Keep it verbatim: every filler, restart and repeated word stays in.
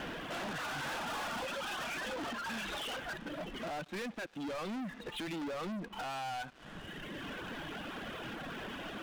Uh, students, that's young. It's really young. Uh,